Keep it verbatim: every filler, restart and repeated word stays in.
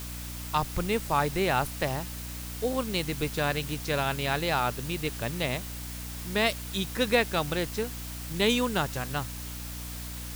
अपने फायदे आस्तै होरनें दे विचारें गी चुराने आह्‌ले आदमी दे कन्नै में इक गै कमरे च नेईं होना चाह्न्नां।